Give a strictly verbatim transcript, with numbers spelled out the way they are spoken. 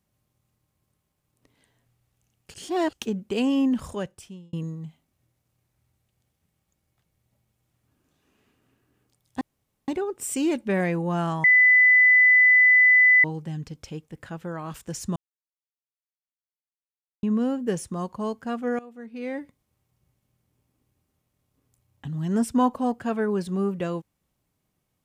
Klep gedein chotin. I don't see it very well. I told them to take the cover off the smoke. You move the smoke hole cover over here. And when the smoke hole cover was moved over,